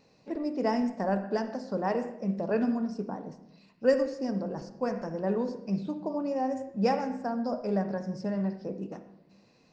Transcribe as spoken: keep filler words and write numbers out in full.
Permitirá instalar plantas solares en terrenos municipales, reduciendo las cuentas de la luz en sus comunidades y avanzando en la transición energética.